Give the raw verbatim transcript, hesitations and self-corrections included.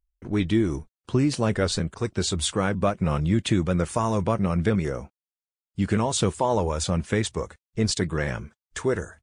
We do, please like us and click the subscribe button on YouTube and the follow button on Vimeo. You can also follow us on Facebook, Instagram, Twitter,